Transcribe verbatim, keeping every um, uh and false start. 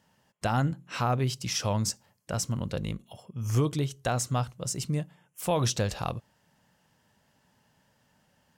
dann habe ich die Chance, dass mein Unternehmen auch wirklich das macht, was ich mir vorgestellt habe.